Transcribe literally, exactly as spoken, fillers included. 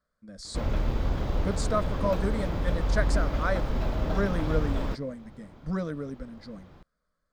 this. So good stuff for Call of Duty, and, and it checks out. I am really, really enjoying the game. Really, really been enjoying it.